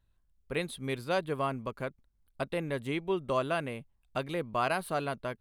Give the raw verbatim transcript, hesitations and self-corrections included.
Prince Mirza ਜਵਾਨ Bakht ਅਤੇ ਨਜੀਬ ਉਲ ਦੌਲਾ ਨੇ ਅਗਲੇ ਬਾਰਾਂ ਸਾਲਾਂ ਤੱਕ